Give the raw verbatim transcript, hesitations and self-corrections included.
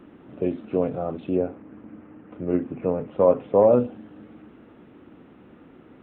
these joint arms here to move the joint side to side.